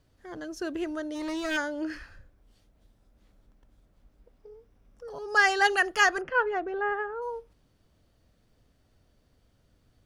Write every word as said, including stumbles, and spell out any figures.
หาหนังสือพิมพ์วันนี้หรือยังโอ้ไม่เรื่องนั้นกลายเป็นข่าวใหญ่ไปแล้ว